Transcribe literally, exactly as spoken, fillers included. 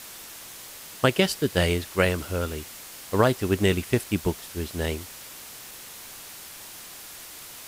My guest today is Graham Hurley, a writer with nearly fifty books to his name.